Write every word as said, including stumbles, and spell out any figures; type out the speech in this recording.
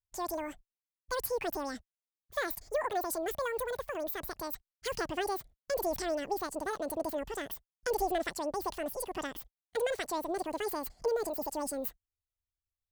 Purity law. There are two criteria. First, your organisation must belong to one of the following subsectors: healthcare providers, entities carrying out research and development of medicinal products, entities manufacturing basic pharmaceutical products, and manufacturers of medical devices in emergency situations.